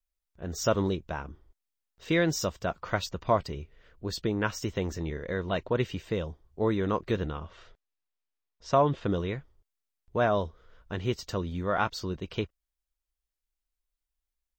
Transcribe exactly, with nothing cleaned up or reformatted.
And suddenly, bam. Fear and self-doubt crash the party, whispering nasty things in your ear like, what if you fail, or you're not good enough? Sound familiar? Well, I'm here to tell you you are absolutely capable.